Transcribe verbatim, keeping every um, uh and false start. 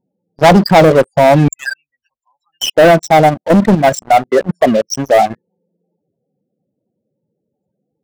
Radikale Reformen werden den Verbrauchern, Steuerzahlern und den meisten Landwirten von Nutzen sein.